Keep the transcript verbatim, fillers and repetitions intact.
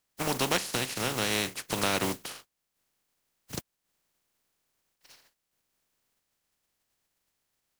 Mudou bastante, né? Não é tipo Naruto.